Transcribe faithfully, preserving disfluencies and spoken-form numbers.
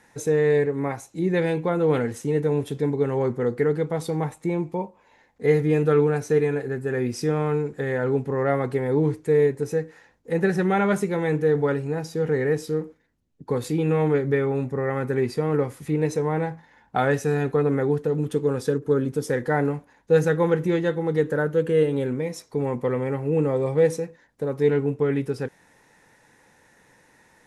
Hacer más. Y de vez en cuando, bueno, el cine tengo mucho tiempo que no voy, pero creo que paso más tiempo es viendo alguna serie en- de televisión, eh, algún programa que me guste. Entonces, entre semana básicamente voy al gimnasio, regreso, cocino, ve- veo un programa de televisión. Los fines de semana, a veces de vez en cuando me gusta mucho conocer pueblitos cercanos. Entonces se ha convertido ya como que trato que en el mes, como por lo menos una o dos veces, trato de ir a algún pueblito cercano.